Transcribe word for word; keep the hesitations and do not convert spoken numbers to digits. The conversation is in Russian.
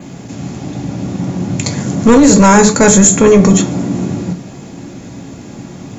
ну не знаю скажи что нибудь